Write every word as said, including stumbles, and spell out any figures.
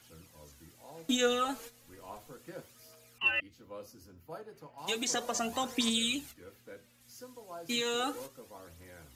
of the altar, yeah. we offer gifts. Each of us is invited to offer yeah, bisa pasang topi. A gift that symbolizes yeah. the work of our hands.